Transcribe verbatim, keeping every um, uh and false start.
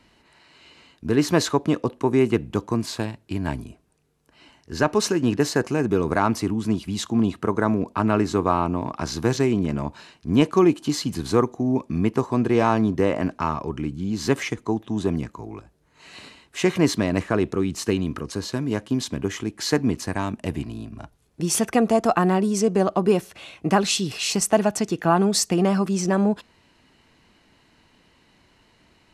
Byli jsme schopni odpovědět dokonce i na ní. Za posledních deset let bylo v rámci různých výzkumných programů analyzováno a zveřejněno několik tisíc vzorků mitochondriální D N A od lidí ze všech koutů zeměkoule. Všechny jsme je nechali projít stejným procesem, jakým jsme došli k sedmi dcerám Eviným. Výsledkem této analýzy byl objev dalších dvaceti šesti klanů stejného významu